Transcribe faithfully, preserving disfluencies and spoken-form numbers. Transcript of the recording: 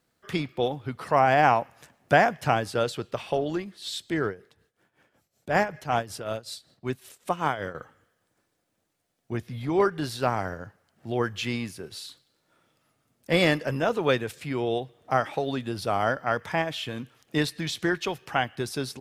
people who cry out, baptize us with the Holy Spirit. Baptize us with fire, with your desire, Lord Jesus. And another way to fuel our holy desire, our passion, is through spiritual practices